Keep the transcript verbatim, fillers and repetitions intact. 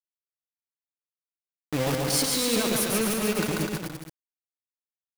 しなんか